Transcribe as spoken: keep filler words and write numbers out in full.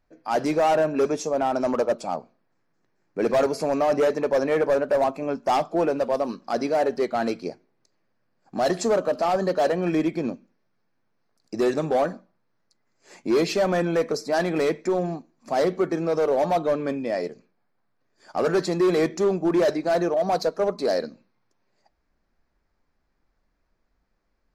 അധികാരം ലഭിച്ചവനാണ് നമ്മുടെ കർത്താവ്. വെളിപ്പാട് പുസ്തകം ഒന്നാം അധ്യായത്തിന്റെ പതിനേഴ് പതിനെട്ട് വാക്യങ്ങൾ താക്കോൽ എന്ന പദം അധികാരത്തെ കാണിക്കുക. മരിച്ചവർ കർത്താവിന്റെ കരങ്ങളിൽ ഇരിക്കുന്നു. ഇത് എഴുതുമ്പോൾ ഏഷ്യ മൈനറിലെ ക്രിസ്ത്യാനികൾ ഏറ്റവും ഭയപ്പെട്ടിരുന്നത് റോമ ഗവൺമെന്റിനെ ആയിരുന്നു. അവരുടെ ചിന്തയിൽ ഏറ്റവും കൂടിയ അധികാരി റോമ ചക്രവർത്തിയായിരുന്നു.